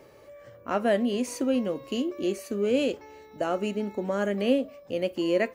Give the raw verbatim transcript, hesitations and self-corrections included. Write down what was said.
அவன் இயேசுவை நோக்கி, இயேசுவே, தாவீதின் குமாரனே, எனக்கு இறக்க